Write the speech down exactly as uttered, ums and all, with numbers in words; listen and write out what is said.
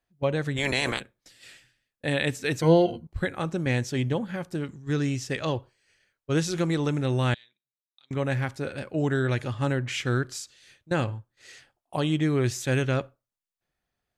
whatever you name it. And it's it's all print on demand, so you don't have to really say, oh, well, this is going to be a limited line. I'm going to have to order like a hundred shirts. No, all you do is set it up,